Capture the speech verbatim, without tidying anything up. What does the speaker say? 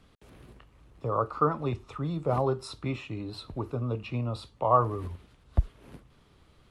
There are currently three valid species within the genus Baru.